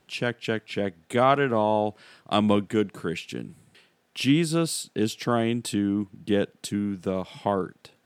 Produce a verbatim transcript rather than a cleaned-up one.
Check, check, check. Got it all. I'm a good Christian. Jesus is trying to get to the heart